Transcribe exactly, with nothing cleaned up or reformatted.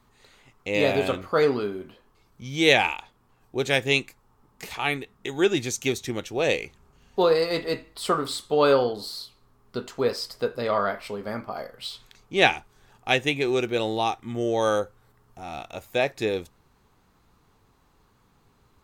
And yeah, there's a prelude. Yeah, which I think kind of, it really just gives too much away. Well, it it sort of spoils the twist that they are actually vampires. Yeah, I think it would have been a lot more uh, effective